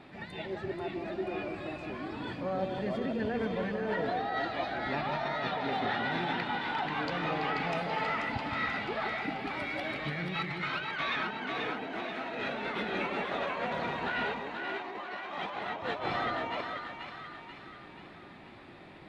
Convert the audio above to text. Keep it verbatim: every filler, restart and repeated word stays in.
त्यसरी खेल्दा